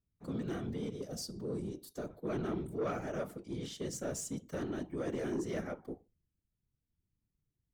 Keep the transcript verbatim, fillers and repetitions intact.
kumi na mbili asubuhi tutakuwa na mvua halafu ishe saa sita na jua lianzia hapo.